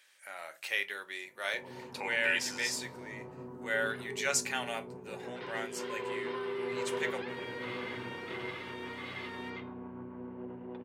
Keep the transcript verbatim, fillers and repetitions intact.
uh, K Derby, right? Total where bases. you basically, where you just count up the home runs, like you each pick up.